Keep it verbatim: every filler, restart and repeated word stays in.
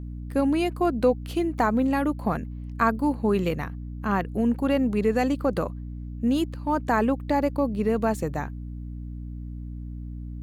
ᱠᱟᱹᱢᱤᱭᱟᱹ ᱠᱚ ᱫᱚᱠᱠᱷᱤᱱ ᱛᱟᱢᱤᱞᱱᱟᱲᱩ ᱠᱷᱚᱱ ᱟᱹᱜᱩ ᱦᱩᱭ ᱞᱮᱱᱟ ᱟᱨ ᱩᱱᱠᱩᱨᱮᱱ ᱵᱤᱨᱟᱹᱫᱟᱹᱞᱤ ᱠᱚᱫᱚ ᱱᱤᱛ ᱦᱚᱸ ᱛᱟᱞᱩᱠᱴᱟ ᱨᱮᱠᱚ ᱜᱤᱨᱟᱹᱵᱟᱥ ᱮᱫᱟ ᱾